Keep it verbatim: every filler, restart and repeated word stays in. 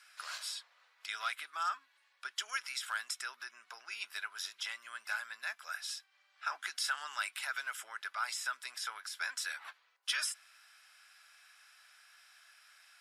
necklace. Do you like it, Mom? But Dorothy's friend still didn't believe that it was a genuine diamond necklace. How could someone like Kevin afford to buy something so expensive? Just